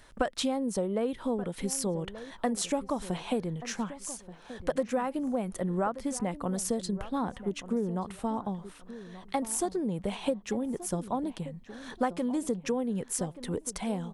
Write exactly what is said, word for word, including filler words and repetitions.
But Tianzhou laid hold of his sword and struck off a head in a trice. But the dragon went and rubbed his neck on a certain plant which grew not far off, and suddenly the head joined itself on again, like a lizard joining itself to its tail.